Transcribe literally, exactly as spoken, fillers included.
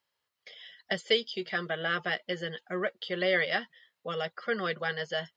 A sea cucumber larva is an auricularia, while a crinoid one is a